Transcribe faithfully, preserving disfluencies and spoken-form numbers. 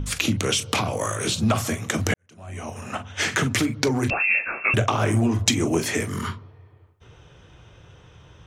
Keeper's power is nothing compared to my own. Complete the ritual, and I will deal with him.